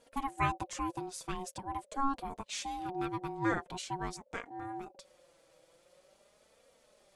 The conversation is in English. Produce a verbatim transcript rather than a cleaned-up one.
He could have read the truth in his face. It would have told her that she had never been loved as she was at that moment.